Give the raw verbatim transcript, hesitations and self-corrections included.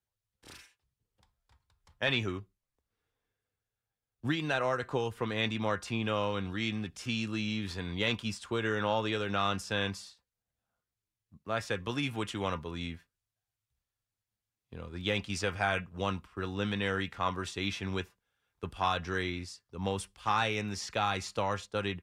Anywho, reading that article from Andy Martino and reading the tea leaves and Yankees Twitter and all the other nonsense. Like I said, believe what you want to believe. You know, the Yankees have had one preliminary conversation with the Padres, the most pie-in-the-sky, star-studded